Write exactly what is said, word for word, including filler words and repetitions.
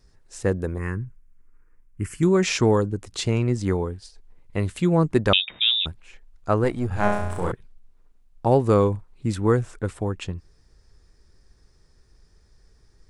said the man. "If you are sure that the chain is yours, and if you want the dog much, I'll let you have for it, although he's worth a fortune."